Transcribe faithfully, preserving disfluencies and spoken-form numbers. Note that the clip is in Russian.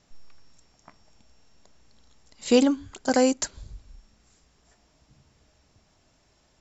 фильм рейд